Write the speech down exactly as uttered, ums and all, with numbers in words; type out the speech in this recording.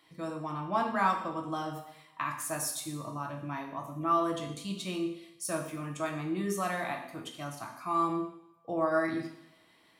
go the one-on-one route, but would love access to a lot of my wealth of knowledge and teaching. So if you want to join my newsletter at coach kales dot com, or you